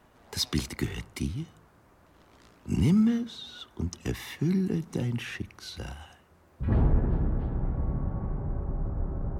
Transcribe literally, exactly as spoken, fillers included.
Das Bild gehört dir. Nimm es und erfülle dein Schicksal.